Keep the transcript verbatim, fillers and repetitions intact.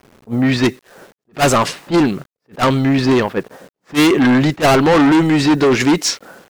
musée. C'est pas un film, c'est un musée en fait. C'est littéralement le musée d'Auschwitz